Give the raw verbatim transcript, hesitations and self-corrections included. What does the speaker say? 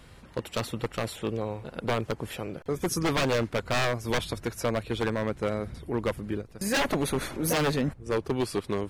od czasu do czasu no, do em pe ków wsiądę. Zdecydowanie em pe ka, zwłaszcza w tych cenach, jeżeli mamy te ulgowe bilety. Z autobusów, z znalezień. Z autobusów, no